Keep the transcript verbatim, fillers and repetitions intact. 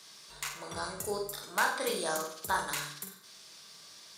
mengangkut material tanah.